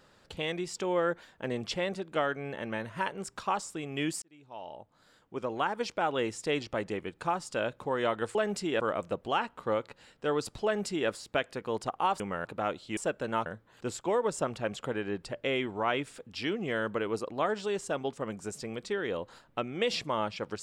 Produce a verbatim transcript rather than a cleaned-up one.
candy store, an enchanted garden, and Manhattan's costly new city hall. With a lavish ballet staged by David Costa, choreographer plenty of The Black Crook, there was plenty of spectacle to off-humor about Hugh at the Knocker. The score was sometimes credited to A. Rife Junior, but it was largely assembled from existing material, a mishmash of